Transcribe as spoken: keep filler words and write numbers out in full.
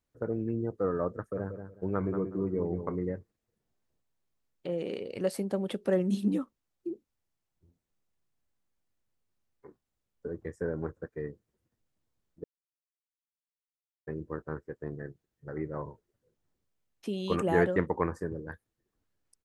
fuera un niño, pero la otra fuera un amigo tuyo o un familiar. Eh, lo siento mucho por el niño. De que se demuestra que la importancia tenga en la vida o Sí, lleve claro. tiempo conociéndola.